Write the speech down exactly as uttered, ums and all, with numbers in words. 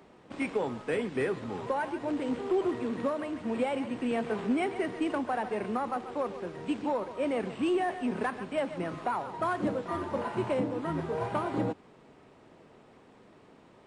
Que contém mesmo? Todd contém tudo que os homens, mulheres e crianças necessitam para ter novas forças, vigor, energia e rapidez mental. Todd é gostoso porque fica econômico. Todd